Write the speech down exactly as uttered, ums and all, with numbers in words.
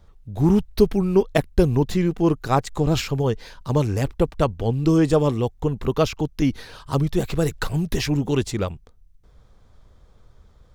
গুরুত্বপূর্ণ একটা নথির ওপর কাজ করার সময় আমার ল্যাপটপটা বন্ধ হয়ে যাওয়ার লক্ষণ প্রকাশ করতেই আমি তো একেবারে ঘামতে শুরু করেছিলাম।